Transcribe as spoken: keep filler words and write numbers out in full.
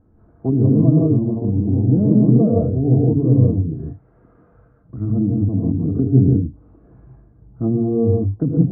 우리 역할을 내가 몰라요. 뭐 어떻게 돌아가는지. 그래서 어쨌든 어,